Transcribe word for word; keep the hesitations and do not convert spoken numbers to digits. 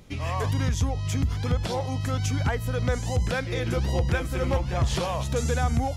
Et tous les jours tu te le prends où que tu ailles, c'est le même problème. Et le problème c'est le manque d'argent. Je donne de l'amour